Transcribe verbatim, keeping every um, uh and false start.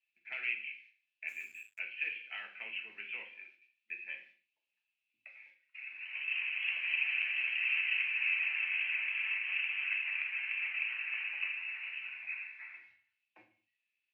encourage and assist our cultural resources. Miz Hay.